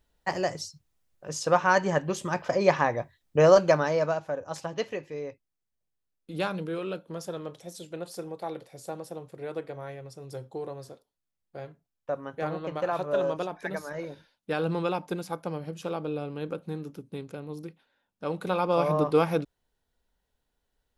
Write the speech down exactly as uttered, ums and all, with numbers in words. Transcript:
لا لا الس- السباحة عادي هتدوس معاك في أي حاجة. رياضات جماعية بقى فرق، أصل هتفرق في إيه؟ يعني بيقول لك مثلا ما بتحسش بنفس المتعة اللي بتحسها مثلا في الرياضة الجماعية مثلا زي الكورة مثلا، فاهم؟ طب ما أنت يعني أنا ممكن لما تلعب حتى لما آه، بلعب سباحة تنس، جماعية. يعني لما بلعب تنس حتى ما بحبش العب الا لما يبقى اتنين ضد اتنين، فاهم قصدي؟ يعني ممكن العبها واحد ضد أه. واحد.